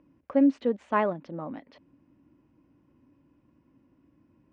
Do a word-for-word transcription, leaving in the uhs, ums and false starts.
Clem stood silent a moment.